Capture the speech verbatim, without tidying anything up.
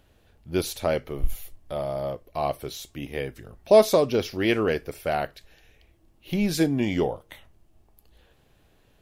this type of uh, office behavior. Plus, I'll just reiterate the fact he's in New York.